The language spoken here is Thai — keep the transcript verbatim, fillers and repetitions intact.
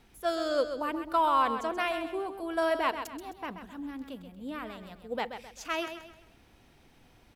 สึกวันก่อนเจ้านายยังพูดกับกูเลยแบบเนี่ยแปมเขาทำงานเก่งอย่างนี้อะไรเงี้ยกูแบบใช้